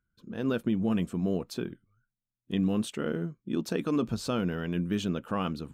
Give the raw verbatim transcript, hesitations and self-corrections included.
and left me wanting for more too. In Monstro, you'll take on the persona and envision the crimes of